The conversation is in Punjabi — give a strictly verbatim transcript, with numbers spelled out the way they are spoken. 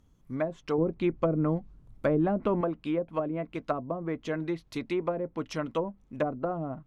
ਮੈਂ ਸਟੋਰ ਕੀਪਰ ਨੂੰ ਪਹਿਲਾਂ ਤੋਂ ਮਲਕੀਅਤ ਵਾਲੀਆਂ ਕਿਤਾਬਾਂ ਵੇਚਣ ਦੀ ਸਥਿਤੀ ਬਾਰੇ ਪੁੱਛਣ ਤੋਂ ਡਰਦਾ ਹਾਂ।